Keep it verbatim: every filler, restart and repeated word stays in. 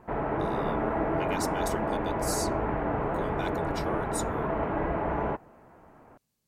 um, I guess Master of Puppets going back on the charts, or